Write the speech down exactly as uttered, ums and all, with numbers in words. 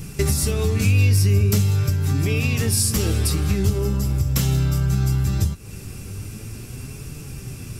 It's so easy for me to slip to you.